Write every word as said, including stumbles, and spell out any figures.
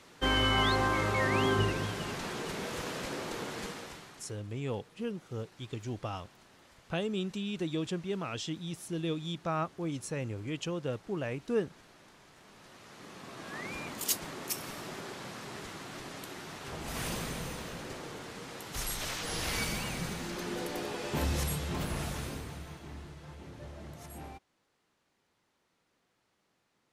则没有任何一个入榜。排名第一的邮政编码是一四六一八，位在纽约州的布莱顿。